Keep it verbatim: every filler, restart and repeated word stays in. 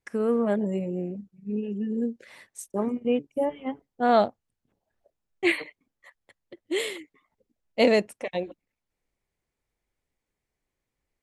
kullanırım. Son bir kere. Ha, evet kanka.